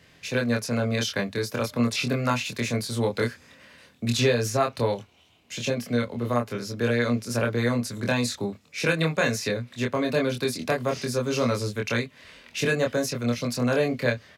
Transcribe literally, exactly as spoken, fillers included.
średnia cena mieszkań to jest teraz ponad siedemnaście tysięcy złotych, gdzie za to przeciętny obywatel zarabiający w Gdańsku średnią pensję, gdzie pamiętajmy, że to jest i tak wartość zawyżona zazwyczaj, średnia pensja wynosząca na rękę